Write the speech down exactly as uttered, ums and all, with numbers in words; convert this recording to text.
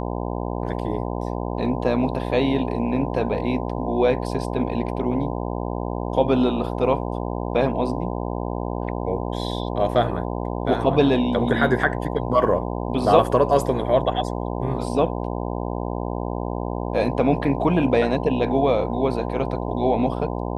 اكيد. انت متخيل ان انت بقيت جواك سيستم الكتروني قابل للاختراق؟ فاهم قصدي؟ اوبس. اه فاهمك. فاهمك. وقابل انت ممكن حد لل يتحكم فيك من بره، ده على بالظبط. افتراض اصلا ان الحوار ده حصل. مم. بالظبط. انت ممكن كل البيانات اللي جوه جوه ذاكرتك وجوه مخك